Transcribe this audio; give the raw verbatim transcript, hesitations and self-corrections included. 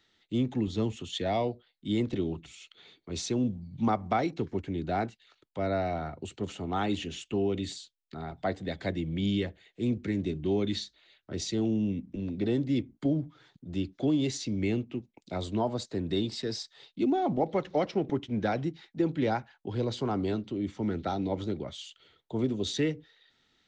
inclusão social e entre outros. Vai ser um, uma baita oportunidade para os profissionais, gestores, a parte de academia, empreendedores. Vai ser um, um grande pool de conhecimento, as novas tendências e uma boa, ótima oportunidade de ampliar o relacionamento e fomentar novos negócios. Convido você